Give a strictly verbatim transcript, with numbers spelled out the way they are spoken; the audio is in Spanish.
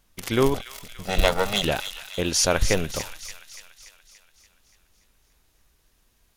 El club de la gomila, el sargento.